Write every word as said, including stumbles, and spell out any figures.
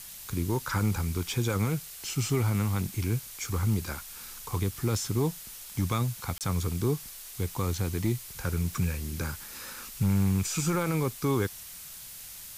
그리고 간담도췌장을 수술하는 일을 주로 합니다. 거기에 플러스로 유방, 갑상선도 외과 의사들이 다루는 분야입니다. 음, 수술하는 것도 외...